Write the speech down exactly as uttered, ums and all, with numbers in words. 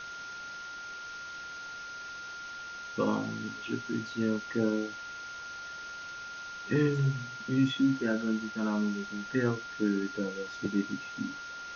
Bon, je peux dire que euh, je suis qui a grandi dans l'amour de son père, peut traverser des défis